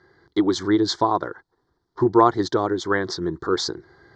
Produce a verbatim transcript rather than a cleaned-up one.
It was Rita's father, who brought his daughter's ransom in person.